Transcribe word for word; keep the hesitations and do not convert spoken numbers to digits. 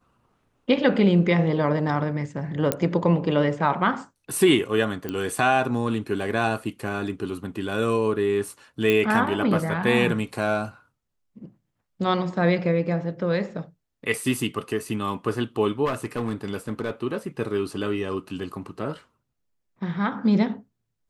¿Qué es lo que limpias del ordenador de mesa? Lo tipo como que lo desarmas. Sí, obviamente lo desarmo, limpio la gráfica, limpio los ventiladores, le cambio Ah, la pasta mira. térmica. No, no sabía que había que hacer todo eso. Eh, sí, sí, porque si no, pues el polvo hace que aumenten las temperaturas y te reduce la vida útil del computador. Ajá, mira.